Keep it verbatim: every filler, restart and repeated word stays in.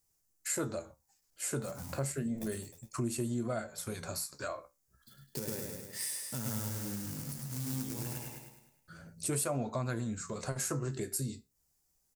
是的，是的，他是因为出了一些意外，所以他死掉了。对，嗯，意外。就像我刚才跟你说，他是不是给自己